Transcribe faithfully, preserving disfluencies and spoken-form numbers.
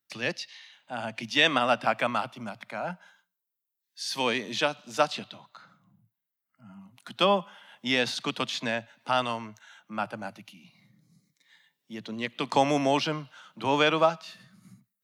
kde mala taká matematika svoj začiatok. Kto je skutočne pánom matematiky? Je to niekto, komu môžem dôverovať?